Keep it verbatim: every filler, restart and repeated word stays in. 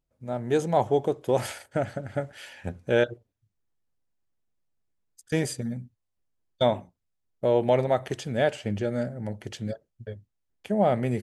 Na mesma rua que eu tô. É, sim, sim. Não, eu moro numa kitnet hoje em dia, né? Uma kitnet. Que é uma mini